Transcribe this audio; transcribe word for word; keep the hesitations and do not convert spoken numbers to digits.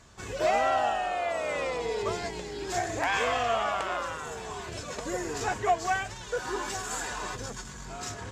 Let's go, Wet!